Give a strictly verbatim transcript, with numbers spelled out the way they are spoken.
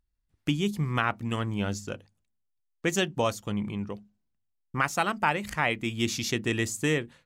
به یک مبنا نیاز داره. بذارید باز کنیم این رو. مثلا برای خرید یه شیشه دلستر